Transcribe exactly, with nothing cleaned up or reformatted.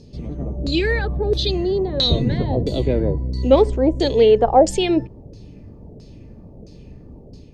You're approaching me now, man. Okay, okay, okay. Most recently, the R C M